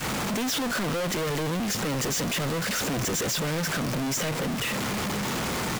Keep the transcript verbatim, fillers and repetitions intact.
These will cover their living expenses and travel expenses as well as company stipend.